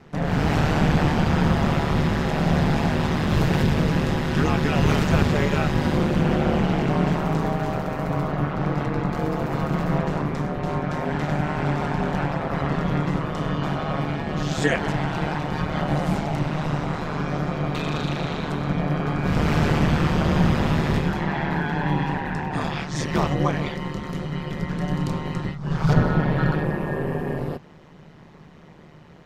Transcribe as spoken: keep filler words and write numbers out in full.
You're not gonna lose that data. Shit. She got away.